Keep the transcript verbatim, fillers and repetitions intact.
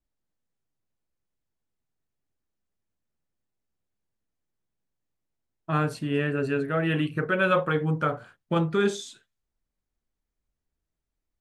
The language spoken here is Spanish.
Así es, así es, Gabriel. Y qué pena esa pregunta. ¿Cuánto es?